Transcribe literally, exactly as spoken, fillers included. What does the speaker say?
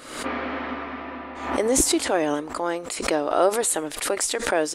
In this tutorial, I'm going to go over some of Twigster Pro's